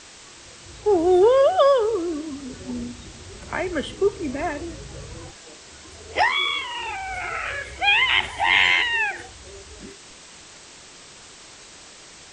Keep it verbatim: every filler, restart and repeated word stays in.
Ooh, I'm a spooky man.